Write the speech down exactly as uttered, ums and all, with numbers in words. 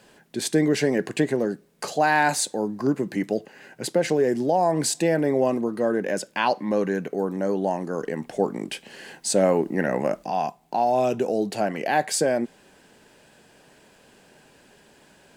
distinguishing a particular class or group of people, especially a long-standing one regarded as outmoded or no longer important. So, you know, uh, odd, old-timey accent.